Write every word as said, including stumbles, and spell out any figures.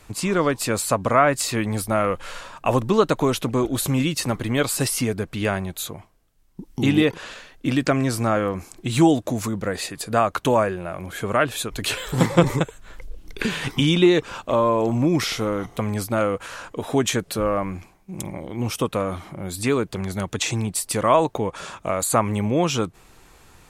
монтировать, собрать, не знаю. А вот было такое, чтобы усмирить, например, соседа-пьяницу? Или, или там, не знаю, елку выбросить? Да, актуально. Ну, февраль все-таки. Или э, муж, там, не знаю, хочет... Э, ну, что-то сделать, там, не знаю, починить стиралку, э, сам не может.